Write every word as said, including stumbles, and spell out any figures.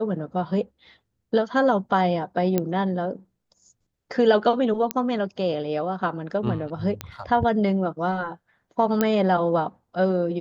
ก็เหมือนแบบว่าเฮ้ยแล้วถ้าเราไปอ่ะไปอยู่นั่นแล้วคือเราก็ไม่รู้ว่าพ่อแม่เราแก่แล้วอะค่ะมันก็เหมือนอืมแบบว่าเฮ้ยอืมครับถ้าวันหนึ่งแบบว่าพ่อแม่เราแบบเออ